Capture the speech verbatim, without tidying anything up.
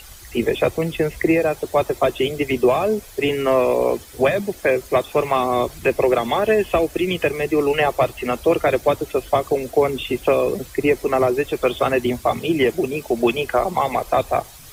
active. Și atunci înscrierea se poate face individual, prin uh, web, pe platforma de programare sau prin intermediul unui aparținător care poate să facă un cont și să înscrie până la zece persoane din familie, bunicul, bunica, mama, tata,